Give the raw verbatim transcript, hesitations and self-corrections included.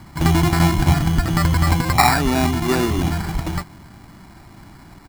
I am brave.